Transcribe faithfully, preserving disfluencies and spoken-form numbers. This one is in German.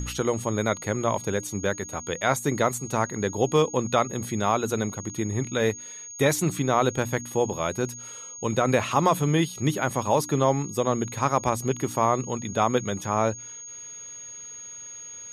Stellung von Lennart Kämna auf der letzten Bergetappe. Erst den ganzen Tag in der Gruppe und dann im Finale seinem Kapitän Hindley dessen Finale perfekt vorbereitet. Und dann der Hammer für mich, nicht einfach rausgenommen, sondern mit Carapaz mitgefahren und ihn damit mental